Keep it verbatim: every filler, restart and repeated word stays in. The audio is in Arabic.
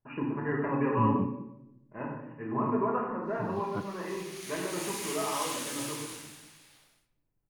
عشان كنت فاكر كانوا بيضانوا. مم. ها المهم الواد احمد ده هو ده اللي انا ايه، ده اللي انا شفته، ده اقول لك انا شفته.